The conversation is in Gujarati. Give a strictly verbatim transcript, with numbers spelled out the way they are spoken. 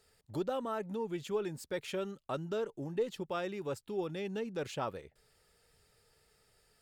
ગુદામાર્ગનું વિઝ્યુઅલ ઇન્સ્પેક્શન અંદર ઊંડે છુપાયેલી વસ્તુઓને નહીં દર્શાવે.